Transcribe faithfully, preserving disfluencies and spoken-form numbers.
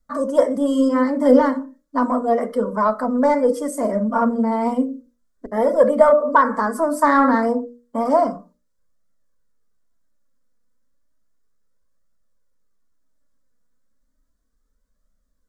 Từ thiện thì anh thấy là là mọi người lại kiểu vào comment rồi chia sẻ ầm ầm này, đấy rồi đi đâu cũng bàn tán xôn xao này, thế.